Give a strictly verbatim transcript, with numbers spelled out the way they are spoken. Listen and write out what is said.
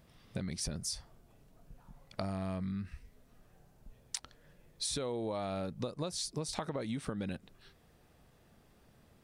That makes sense. Um, so uh, let, let's let's talk about you for a minute.